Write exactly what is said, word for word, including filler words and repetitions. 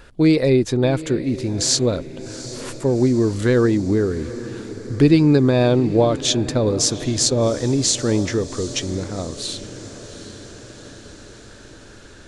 We ate, and after eating slept, for we were very weary, bidding the man watch and tell us if he saw any stranger approaching the house.